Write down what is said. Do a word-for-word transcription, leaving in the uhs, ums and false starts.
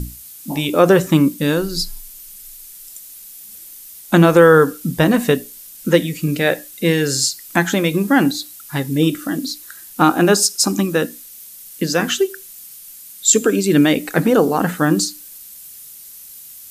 The other thing is, another benefit that you can get is actually making friends. I've made friends. Uh, and that's something that is actually super easy to make. I've made a lot of friends